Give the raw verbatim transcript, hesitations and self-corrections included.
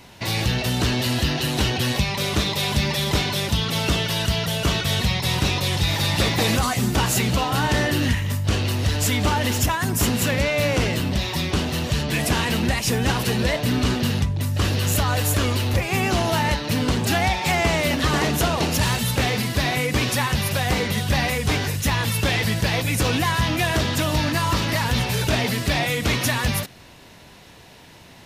Mit den Leuten, was sie wollen, sie wollen dich tanzen sehen. Mit einem Lächeln auf den Lippen sollst du Pirouetten drehen. Also tanz, Baby, Baby, tanz, Baby, Baby, tanz, Baby, Baby, solange du noch kannst. Baby, Baby, tanz.